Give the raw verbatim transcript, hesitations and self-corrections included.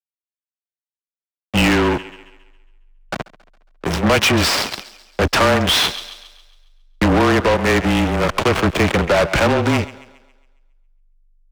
you, as much as at times you worry about maybe, you know, Clifford taking a bad penalty,